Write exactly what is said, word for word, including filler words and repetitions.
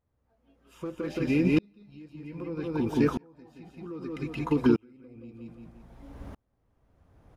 Fue presidente y es miembro del Consejo del Círculo de Críticos del Reino Unido.